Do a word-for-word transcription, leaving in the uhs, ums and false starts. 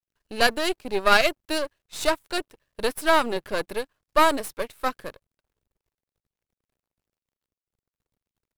لدٲخۍ رِوایت تہٕ شفقت رژھراونہٕ خٲطرٕ پانس پٮ۪ٹھ فخر۔